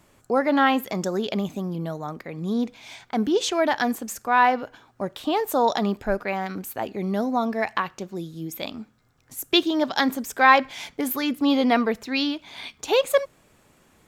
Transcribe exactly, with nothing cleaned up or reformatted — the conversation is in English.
Organize and delete anything you no longer need, and be sure to unsubscribe or cancel any programs that you're no longer actively using. Speaking of unsubscribe, this leads me to number three. Take some